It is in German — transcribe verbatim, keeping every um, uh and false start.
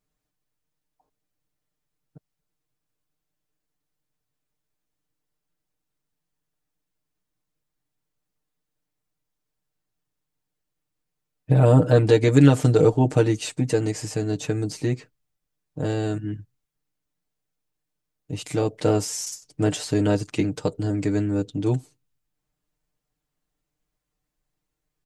Ja, ähm, der Gewinner von der Europa League spielt ja nächstes Jahr in der Champions League. Ähm, Ich glaube, dass Manchester United gegen Tottenham gewinnen wird. Und du?